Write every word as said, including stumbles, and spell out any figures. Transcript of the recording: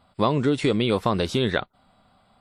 王直却没有放在心上。